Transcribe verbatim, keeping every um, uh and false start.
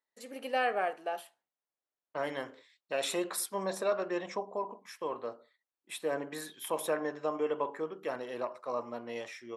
bilgiler verdiler. Aynen. Ya şey kısmı mesela beni çok korkutmuştu orada. İşte hani biz sosyal medyadan böyle bakıyorduk yani el altı kalanlar ne yaşıyor,